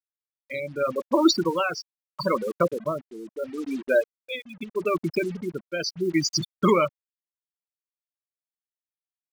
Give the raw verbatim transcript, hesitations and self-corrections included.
And um, opposed to the last, I don't know, couple months, there was some movies that maybe people don't consider to be the best movies to uh,